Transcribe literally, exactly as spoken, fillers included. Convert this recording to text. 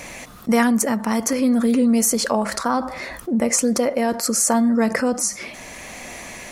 Während er weiterhin regelmäßig auftrat, wechselte er zu Sun Records,